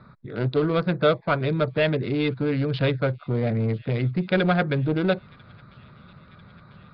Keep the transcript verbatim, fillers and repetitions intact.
تقول له مثلا انت واقف عن الامه بتعمل ايه طول اليوم، شايفك يعني، ت- تتكلم واحد من دول يقول لك